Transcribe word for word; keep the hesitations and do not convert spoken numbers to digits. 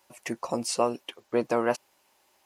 have to consult with the rest.